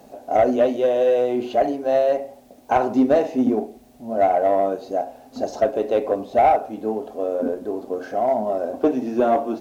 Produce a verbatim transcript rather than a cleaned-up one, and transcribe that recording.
Aïe aïe aïe, Chalimet, Hardimet, Fillot. Voilà, alors ça, ça se répétait comme ça, puis d'autres euh, d'autres chants. Euh... En fait, il disait un peu